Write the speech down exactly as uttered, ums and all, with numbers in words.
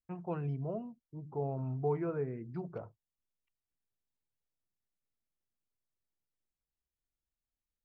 con limón y con bollo de yuca.